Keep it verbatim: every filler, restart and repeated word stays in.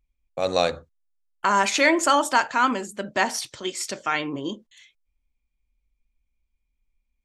Online. Uh, sharing solace dot com is the best place to find me.